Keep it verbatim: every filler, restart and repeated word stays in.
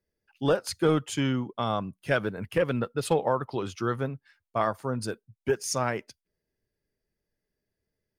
Let's go to um, Kevin. And Kevin, this whole article is driven by our friends at BitSight